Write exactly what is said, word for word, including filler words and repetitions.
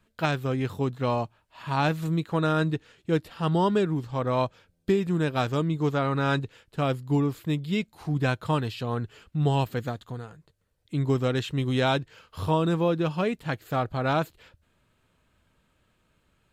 غذای خود را حذف می‌کنند یا تمام روزها را بدون غذا می‌گذرانند تا از گرسنگی کودکانشان محافظت کنند. این گزارش می‌گوید خانواده‌های تک سرپرست